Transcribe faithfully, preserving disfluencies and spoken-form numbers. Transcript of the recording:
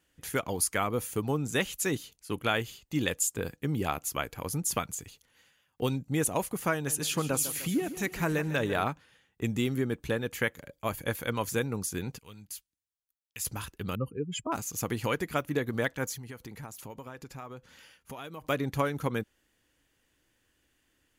für Ausgabe fünfundsechzig, sogleich die letzte im Jahr zweitausendzwanzig. Und mir ist aufgefallen, es ist schon das vierte Kalenderjahr, in dem wir mit Planet Trek auf F M auf Sendung sind und es macht immer noch irre Spaß. Das habe ich heute gerade wieder gemerkt, als ich mich auf den Cast vorbereitet habe. Vor allem auch bei den tollen Kommentaren.